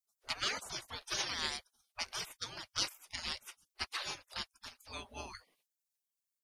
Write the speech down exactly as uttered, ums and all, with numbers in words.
The Nazis were denied, but this only escalates the conflict into a war.